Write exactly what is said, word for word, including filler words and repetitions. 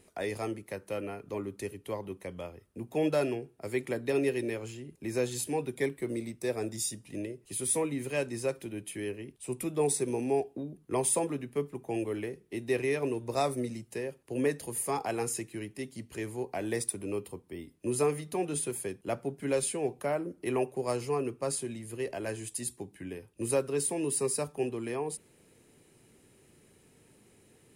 à Irambikatana dans le territoire de Kabare. Nous condamnons avec la dernière énergie les agissements de quelques militaires indisciplinés qui se sont livrés à des actes de tuerie, surtout dans ces moments où l'ensemble du peuple congolais est derrière nos braves militaires pour mettre fin à l'insécurité qui prévaut à l'est de notre pays. Nous invitons de ce fait la population au calme et l'encourageons à ne pas se livrer à la justice populaire. Nous adressons nos sincères condoléances